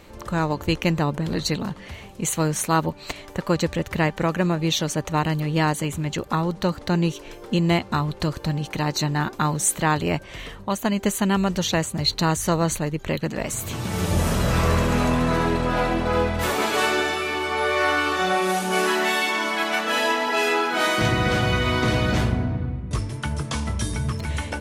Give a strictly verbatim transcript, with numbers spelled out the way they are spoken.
koja ovog vikenda obeležila i svoju slavu. Također pred kraj programa više o zatvaranju jaza između autohtonih i neautohtonih građana Australije. Ostanite sa nama do šesnaest časova, sledi pregled vesti.